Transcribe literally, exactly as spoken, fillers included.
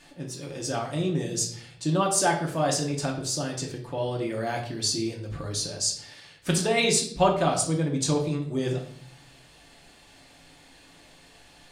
as, as our aim is to not sacrifice any type of scientific quality or accuracy in the process. For today's podcast, we're going to be talking with